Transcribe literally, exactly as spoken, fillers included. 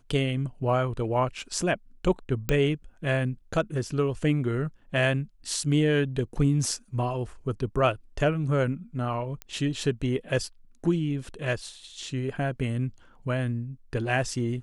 came while the watch slept, took the babe and cut his little finger and smeared the queen's mouth with the blood, telling her now she should be as grieved as she had been when the lassie